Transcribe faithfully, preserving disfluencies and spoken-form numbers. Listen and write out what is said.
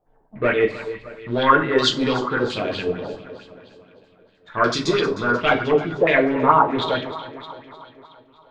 But it, one is we don't criticize anybody. Hard to do. Matter of fact, once you say I will not, you start to